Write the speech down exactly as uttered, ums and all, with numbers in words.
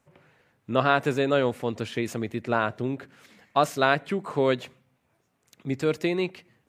Na hát ez egy nagyon fontos rész, amit itt látunk. Azt látjuk, hogy mi történik?